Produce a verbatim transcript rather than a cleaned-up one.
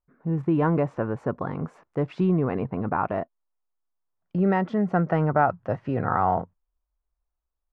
who's the youngest of the siblings, if she knew anything about it. You mentioned something about the funeral.